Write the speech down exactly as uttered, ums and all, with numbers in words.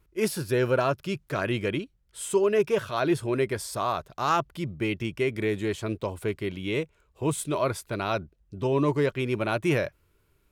اس زیورات کی کاریگری، سونے کے خالص ہونے کے ساتھ آپ کی بیٹی کے گریجویشن تحفے کے لیے حسن اور استناد دونوں کو یقینی بناتی ہے۔